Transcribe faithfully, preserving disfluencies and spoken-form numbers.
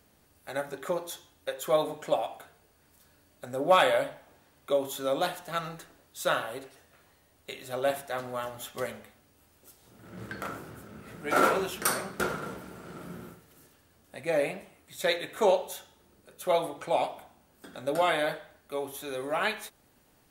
and have the cut at twelve o'clock, and the wire goes to the left hand side, it is a left hand wound spring. Bring the other spring. Again, if you take the cut at twelve o'clock and the wire goes to the right,